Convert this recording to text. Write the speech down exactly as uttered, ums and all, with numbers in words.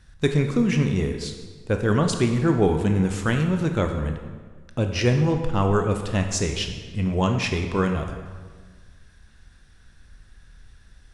The conclusion is that there must be interwoven in the frame of the government a general power of taxation in one shape or another.